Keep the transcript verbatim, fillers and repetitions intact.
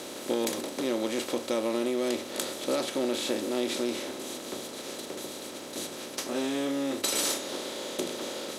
but you know, we'll just put that on anyway. So that's going to sit nicely. Um,